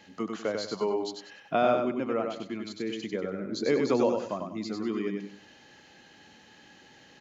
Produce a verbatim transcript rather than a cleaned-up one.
book festivals. Uh, we'd never actually been on stage together. And it was, it was a lot of fun. He's a really